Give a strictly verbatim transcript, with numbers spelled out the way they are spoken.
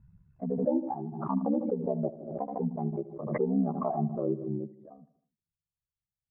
At the same time, companies should set the best incentives for training local employees in this field.